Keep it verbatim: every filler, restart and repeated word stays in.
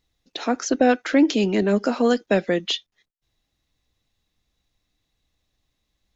talks about drinking an alcoholic beverage.